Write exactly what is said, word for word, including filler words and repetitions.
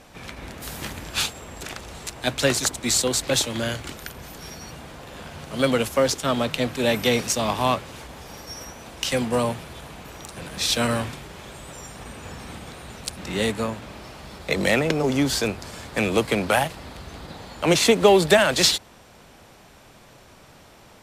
That place used to be so special, man. I remember the first time I came through that gate and saw Hawk, Kimbrough, and Sherm, Diego. Hey, man, ain't no use in, in looking back. I mean, shit goes down. Just